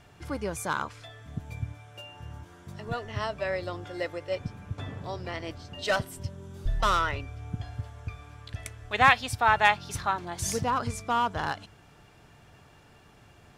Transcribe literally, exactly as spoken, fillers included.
with yourself. I won't have very long to live with it. I'll manage just fine. Without his father, he's harmless. Without his father...